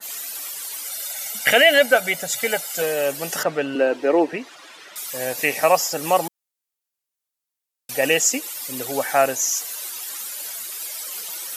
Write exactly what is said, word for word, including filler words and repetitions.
خلينا نبدأ بتشكيلة المنتخب البيروفي. في حراسة المرمى جاليسي اللي هو حارس